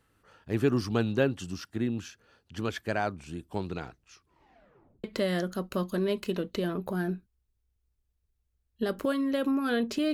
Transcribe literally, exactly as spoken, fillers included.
em ver os mandantes dos crimes desmascarados e condenados.